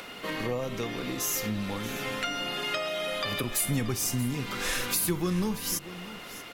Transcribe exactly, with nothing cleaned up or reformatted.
радовались мы. Вдруг с неба снег все выносит,